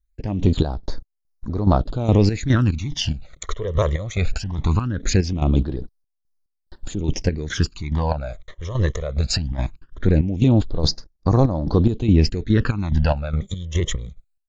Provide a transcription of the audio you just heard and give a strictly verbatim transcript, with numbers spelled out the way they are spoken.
tamtych lat. Gromadka roześmianych dzieci, które bawią się w przygotowane przez mamy gry. Wśród tego wszystkiego one, żony tradycyjne, które mówią wprost, rolą kobiety jest opieka nad domem i dziećmi.